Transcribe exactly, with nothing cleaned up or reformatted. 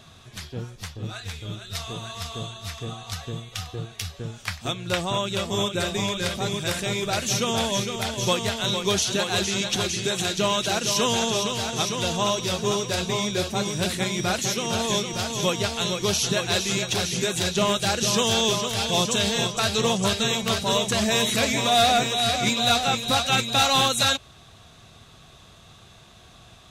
حمله های او دلیل فتح خیبر شد، با یه انگشت علی کشته سجادر شد. حمله های او دلیل فتح خیبر شد، با یه انگشت علی کشته سجادر شد. فاتح بدر و حنین و فاتح خیبر، این لقب فقط برازن